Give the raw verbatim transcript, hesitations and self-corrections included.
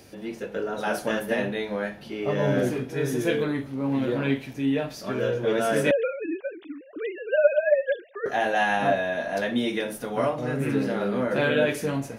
Celui qui s'appelle Last, Last One Standing, Standing, ouais. Qui est, ah bon, euh, c'est celle qu'on a, a écoutée hier, parce que euh, à la, à la Me Against the World, là, c'est déjà un excellent ça.